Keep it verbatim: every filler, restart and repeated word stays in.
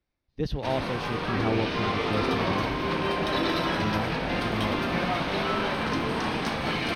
This will also show you how well playing the first time. You know, you know.